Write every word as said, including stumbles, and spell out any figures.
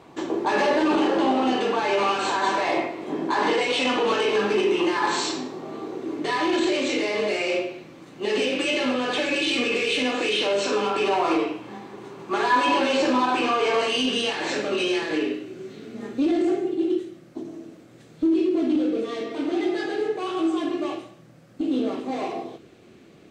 Agad na magtungo ng Dubai ang mga suspect at direksyon na bumalik ng Pilipinas. Dahil sa insidente, nag-ipit ang mga Turkish immigration officials sa mga Pinoy. Marami tuloy sa mga Pinoy ang naiihiya sa pangyayari. Hindi ko dinideny. Pag may nagtatanong po, ang sabi ko, hindi ako.